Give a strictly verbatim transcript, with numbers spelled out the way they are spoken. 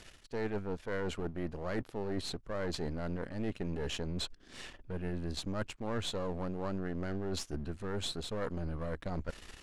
state of affairs would be delightfully surprising under any conditions, but it is much more so when one remembers the diverse assortment of our company.